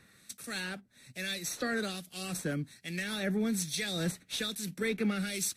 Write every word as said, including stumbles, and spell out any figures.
crap, and I started off awesome, and now everyone's jealous. Shelton's breaking my high school.